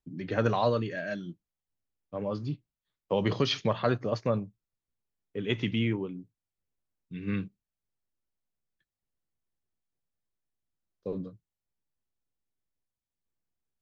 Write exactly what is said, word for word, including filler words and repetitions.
الإجهاد العضلي أقل. فاهم قصدي؟ هو بيخش في مرحلة أصلا الاي تي بي وال مهم. اتفضل.